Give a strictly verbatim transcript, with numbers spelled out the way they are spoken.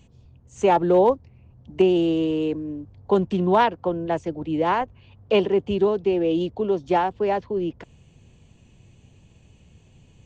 Se habló de continuar con la seguridad, el retiro de vehículos ya fue adjudicado